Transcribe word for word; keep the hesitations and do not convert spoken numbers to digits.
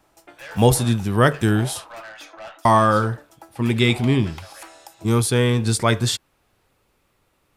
most of the directors are from the gay community. You know what I'm saying? Just like this.